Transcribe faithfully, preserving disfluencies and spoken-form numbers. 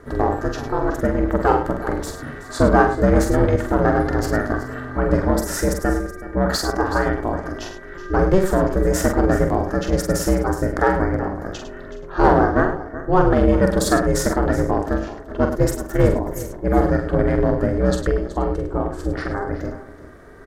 of the Chocolat Wedding without problems, so that there is no need for level translators when the host system works at a higher voltage. By default, the secondary voltage is the same as the primary voltage. However, one may need to set the secondary voltage to at least three volts in order to enable the U S B on-the-go functionality.